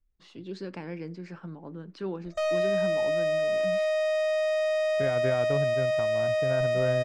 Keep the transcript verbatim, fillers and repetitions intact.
绪，就是感觉人就是很矛盾，就我是我就是很矛盾那种人。对啊，对啊，都很正常嘛。现在很多人